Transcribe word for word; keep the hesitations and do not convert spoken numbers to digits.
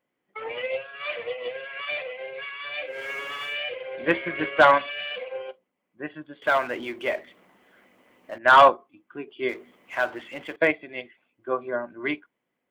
This is the sound. This is the sound that you get. And now you click here, you have this interface, and then you go here on the rec